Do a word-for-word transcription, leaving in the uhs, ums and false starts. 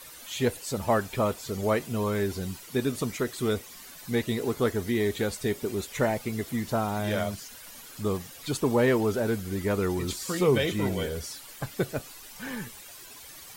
shifts and hard cuts and white noise, and they did some tricks with making it look like a V H S tape that was tracking a few times. Yeah. The just the way it was edited together was so genius.